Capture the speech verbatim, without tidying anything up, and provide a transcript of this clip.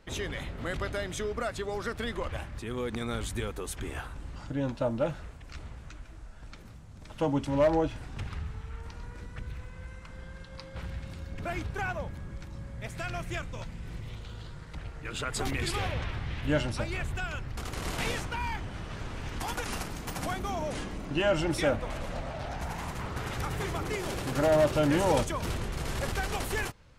Мы пытаемся убрать его уже три года. Сегодня нас ждет успех. Хрен там, да? Кто будет выламывать? Держаться вместе. Держимся. Держимся. Гранатомет.